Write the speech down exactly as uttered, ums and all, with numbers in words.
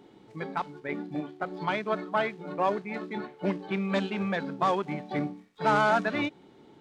Mit Abweg muss das Mai dort bei Gaudi sind und Gimmel im Mesbau die sind.